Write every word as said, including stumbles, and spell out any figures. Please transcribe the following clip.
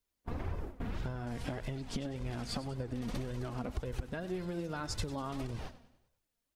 uh, and killing uh, someone that didn't really know how to play. But that didn't really last too long, and